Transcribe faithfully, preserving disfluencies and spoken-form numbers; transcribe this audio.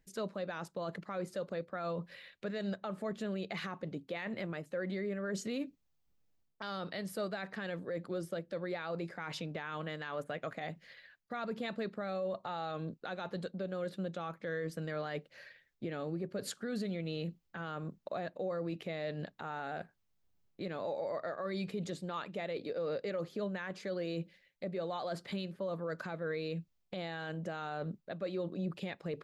still play basketball. I could probably still play pro. But then unfortunately it happened again in my third year university. Um, and so that kind of like, was like the reality crashing down. And I was like, okay, probably can't play pro. Um, I got the the notice from the doctors and they're like, you know, we could put screws in your knee, um, or, or we can, uh, you know, or, or or you could just not get it. You, it'll heal naturally. It'd be a lot less painful of a recovery. And um, but you'll you can't play